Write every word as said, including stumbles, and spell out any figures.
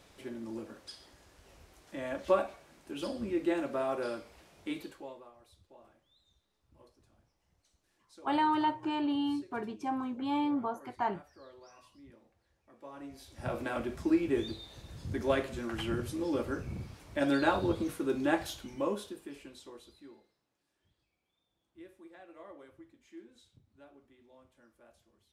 in the liver. And, but there's only, again, about a eight to twelve hour supply most of the time. So hola, hola Kelly, por dicha muy bien, ¿vos qué tal? After our last meal, our bodies have now depleted the glycogen reserves in the liver, and they're now looking for the next most efficient source of fuel. If we had it our way, if we could choose, that would be long-term fat stores.